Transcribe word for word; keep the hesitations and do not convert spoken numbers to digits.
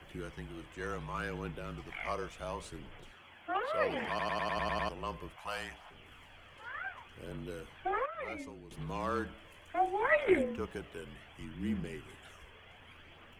to, I think it was Jeremiah, went down to the potter's house and saw the, pot, the lump of clay, and uh, the vessel was marred. He took it and he remade it.